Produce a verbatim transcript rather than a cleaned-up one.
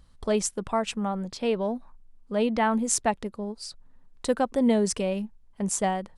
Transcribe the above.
placed the parchment on the table, laid down his spectacles, took up the nosegay, and said,